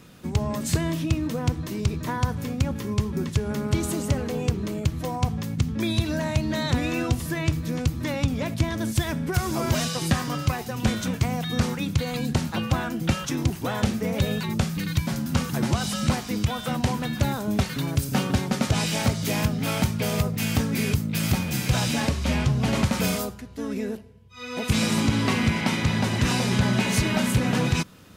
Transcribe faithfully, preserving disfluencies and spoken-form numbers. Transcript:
What's a hero the art of Google? This is a limit for me like now. You say today I can't separate. I went to summer fight I met you every day. I want you one day. I was waiting for the moment I passed on, but I cannot talk to you. But I cannot talk to you.